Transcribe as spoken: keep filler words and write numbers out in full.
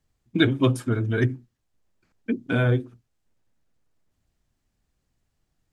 Eu boto fé, velho. Ai,